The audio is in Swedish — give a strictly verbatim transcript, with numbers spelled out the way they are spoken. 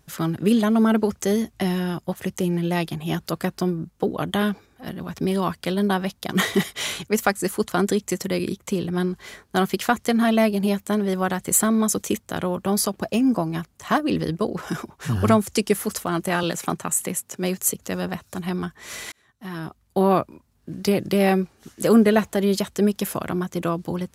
från villan de hade bott i eh, och flyttade in i en lägenhet. Och att de båda, det var ett mirakel den där veckan. Jag vet faktiskt fortfarande inte riktigt hur det gick till. Men när de fick fatt i den här lägenheten, vi var där tillsammans och tittade. Och de sa på en gång att här vill vi bo. Mm. Och de tycker fortfarande att det är alldeles fantastiskt med utsikt över Vättern hemma. Eh, och det, det, det underlättade ju jättemycket för dem att idag bo lite